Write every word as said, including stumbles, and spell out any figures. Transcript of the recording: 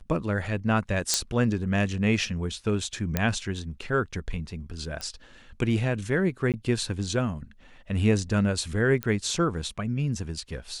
Butler had not that splendid imagination which those two masters in character painting possessed, but he had very great gifts of his own, and he has done us very great service by means of his gifts.